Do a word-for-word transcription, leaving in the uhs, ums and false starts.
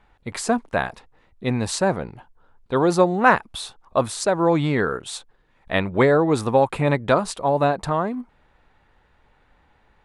except that, in the seven, there was a lapse of several years. And where was the volcanic dust all that time?